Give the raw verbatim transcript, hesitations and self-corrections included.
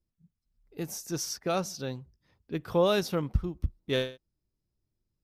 It's disgusting. The cola is from poop. Yeah.